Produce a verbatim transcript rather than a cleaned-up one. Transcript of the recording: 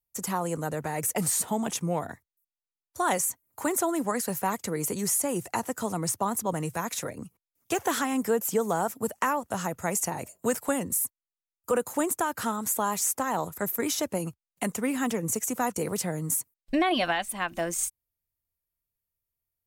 Italian leather bags, and so much more. Plus, Quince only works with factories that use safe, ethical, and responsible manufacturing. Get the high-end goods you'll love without the high price tag with Quince. Go to quince.com slash style for free shipping and three sixty-five day returns. Many of us have those